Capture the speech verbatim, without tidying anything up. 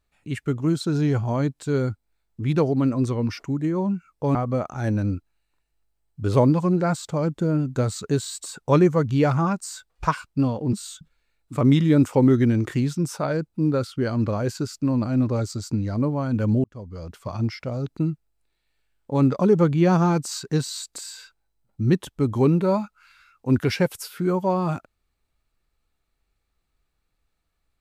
Ich begrüße Sie heute wiederum in unserem Studio und habe einen besonderen Gast heute. Das ist Oliver Gierharz, Partner uns Familienvermögen in Krisenzeiten, das wir am dreißigsten und einunddreißigsten Januar in der Motorworld veranstalten. Und Oliver Gierharz ist Mitbegründer und Geschäftsführer